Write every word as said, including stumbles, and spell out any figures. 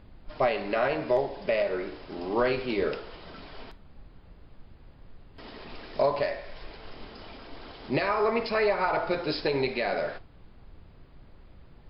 by a nine volt battery right here. Okay. Now let me tell you how to put this thing together.